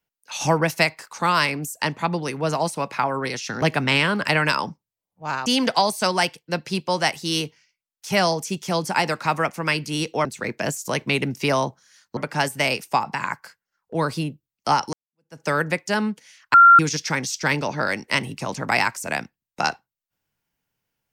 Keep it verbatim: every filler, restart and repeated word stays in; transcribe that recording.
horrific crimes and probably was also a power reassurance, like a man. I don't know. Wow. Seemed also like the people that he killed, he killed to either cover up from I D or his rapist, like made him feel because they fought back. Or he, uh, like with the third victim, he was just trying to strangle her and, and he killed her by accident. But